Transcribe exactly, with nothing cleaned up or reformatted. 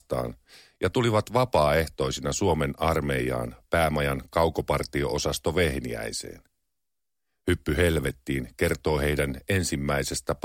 vastaan ja tulivat vapaaehtoisina Suomen armeijaan päämajan kaukopartio-osasto Vehniäiseen. Hyppy helvettiin kertoo heidän ensimmäisestä